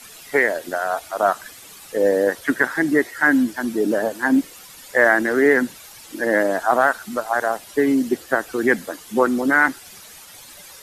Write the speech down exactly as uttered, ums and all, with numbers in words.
هەیە لە عێراق چونکە هەندێک هەند هەندێک لە هەند ئەیانەوێ عێراق بە ئاراستەی دیکتاتۆریەت بن بۆ نمونە